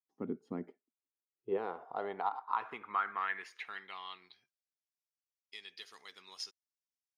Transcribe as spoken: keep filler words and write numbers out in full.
but it's like, yeah, I mean, I, I think my mind is turned on in a different way than Melissa's.